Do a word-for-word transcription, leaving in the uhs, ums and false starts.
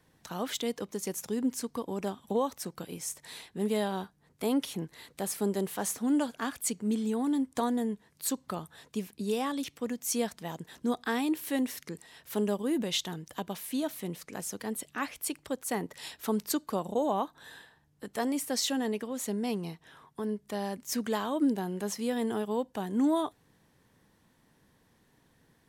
draufsteht, ob das jetzt Rübenzucker oder Rohrzucker ist. Wenn wir denken, dass von den fast hundertachtzig Millionen Tonnen Zucker, die jährlich produziert werden, nur ein Fünftel von der Rübe stammt, aber vier Fünftel, also ganze achtzig Prozent vom Zuckerrohr, dann ist das schon eine große Menge. Und äh, zu glauben dann, dass wir in Europa nur